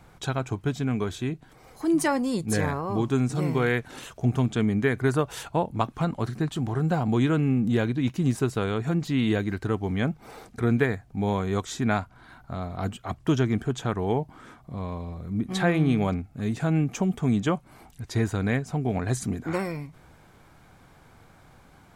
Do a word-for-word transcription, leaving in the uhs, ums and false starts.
차가 좁혀지는 것이 혼전이 있죠. 네, 모든 선거의 네. 공통점인데 그래서 어 막판 어떻게 될지 모른다. 뭐 이런 이야기도 있긴 있었어요. 현지 이야기를 들어보면. 그런데 뭐 역시나 어, 아주 압도적인 표차로 어, 차잉잉원 음. 현 총통이죠. 재선에 성공을 했습니다. 네.